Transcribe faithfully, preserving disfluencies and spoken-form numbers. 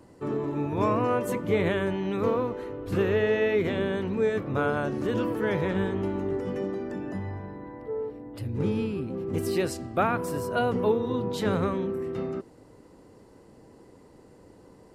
Once again, oh, playing with my little friend. To me, it's just boxes of old junk.